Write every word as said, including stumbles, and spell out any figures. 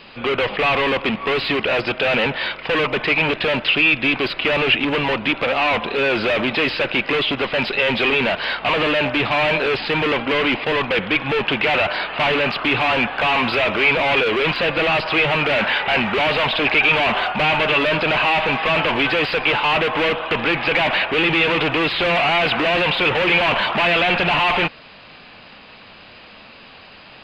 Good, a flower roll up in pursuit as the turn in, followed by taking the turn three deep is Kianush. Even more deeper out is uh, Vijay Saki, close to the fence Angelina. Another length behind is Symbol of Glory, followed by Big Move Together. Five lengths behind comes uh, Green Olive. Inside the last three hundred, and Blossom still kicking on by about a length and a half in front of Vijay Saki. Hard at work to bridge the gap. Will he be able to do so as Blossom still holding on by a length and a half in